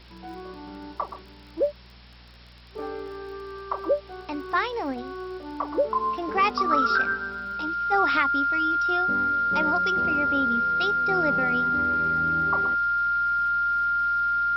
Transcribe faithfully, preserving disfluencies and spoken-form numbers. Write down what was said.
And finally, congratulations. I'm so happy for you two. I'm hoping for your baby's safe delivery.